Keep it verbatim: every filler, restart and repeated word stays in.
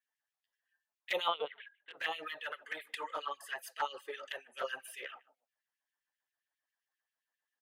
In August, the band went on a brief tour alongside Spalfeel and Valencia.